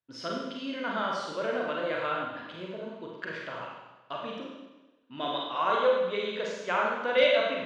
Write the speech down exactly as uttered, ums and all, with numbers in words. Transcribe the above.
सङ्कीर्णः सुवर्णवलयः न केवलम् उत्कृष्टः, अपि तु मम आयव्ययिकस्यान्तरे अपि